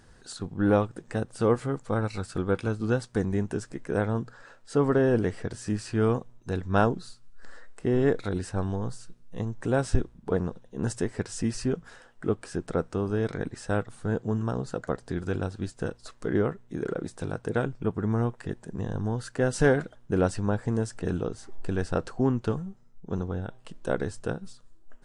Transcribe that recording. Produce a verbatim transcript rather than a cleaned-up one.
su blog de Catsurfer para resolver las dudas pendientes que quedaron sobre el ejercicio del mouse que realizamos en clase. Bueno, en este ejercicio lo que se trató de realizar fue un mouse a partir de la vista superior y de la vista lateral. Lo primero que teníamos que hacer de las imágenes que, los, que les adjunto, bueno, voy a quitar estas,